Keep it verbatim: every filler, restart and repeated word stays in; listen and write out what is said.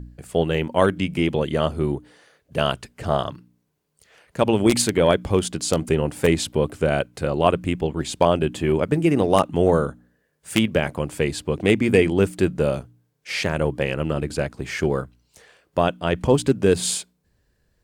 My full name, r d gable at yahoo dot com. A couple of weeks ago, I posted something on Facebook that a lot of people responded to. I've been getting a lot more feedback on Facebook. Maybe they lifted the shadow ban. I'm not exactly sure. But I posted this